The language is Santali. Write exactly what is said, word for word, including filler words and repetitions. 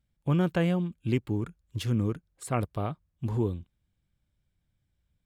ᱚᱱᱟ ᱛᱟᱭᱚᱢ ᱞᱤᱯᱩᱨ, ᱡᱷᱩᱱᱩᱨ, ᱥᱟᱲᱯᱟ, ᱵᱷᱩᱣᱟᱹᱝ